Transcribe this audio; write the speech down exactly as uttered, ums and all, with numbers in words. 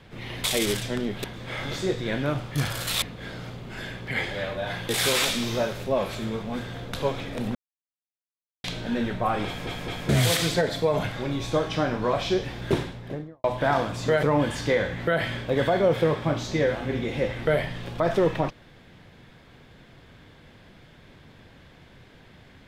Hey, you're turning your... You see at the end though? Yeah. Here. Nail that. It's over and you let it flow. So you want hook and and then your body. Once it starts flowing. When you start trying to rush it, then you're off balance. You're right. Throwing scared. Right. Like if I go to throw a punch scared, I'm gonna get hit. Right. If I throw a punch